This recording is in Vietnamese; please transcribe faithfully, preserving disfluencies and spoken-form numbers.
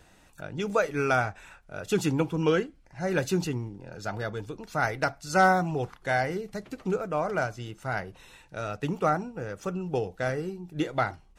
À, như vậy là uh, chương trình nông thôn mới hay là chương trình giảm nghèo bền vững phải đặt ra một cái thách thức nữa, đó là gì? Phải uh, tính toán để phân bổ cái địa bàn